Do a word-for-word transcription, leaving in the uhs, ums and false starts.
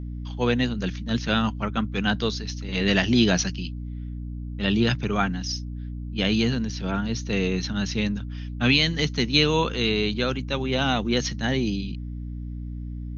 jóvenes donde al final se van a jugar campeonatos este, de las ligas aquí, de las ligas peruanas. Y ahí es donde se van, este, se van haciendo. Más bien, este Diego, eh, yo ahorita voy a, voy a cenar y